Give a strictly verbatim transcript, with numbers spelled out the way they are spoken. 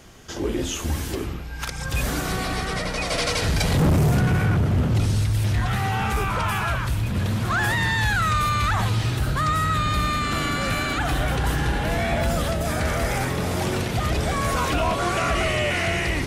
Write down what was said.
Твоя судьба.